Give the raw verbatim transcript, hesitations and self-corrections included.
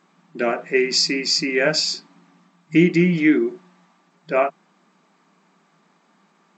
dot a c c s e d u dot